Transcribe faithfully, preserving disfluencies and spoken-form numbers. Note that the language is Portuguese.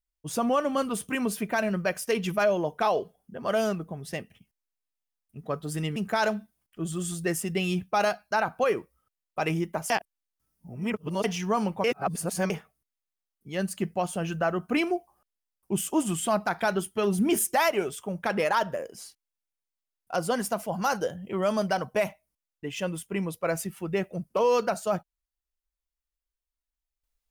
O Samuano manda os primos ficarem no backstage e vai ao local, demorando como sempre. Enquanto os inimigos encaram, os Usos decidem ir para dar apoio, para irritação. O Ed Roman e antes que possam ajudar o primo, os Usos são atacados pelos Mistérios com cadeiradas. A zona está formada e o Roman dá no pé, deixando os primos para se fuder com toda a sorte.